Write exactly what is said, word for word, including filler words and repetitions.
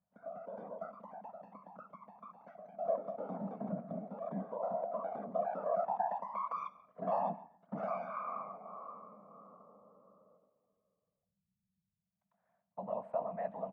Hello, fellow mandolin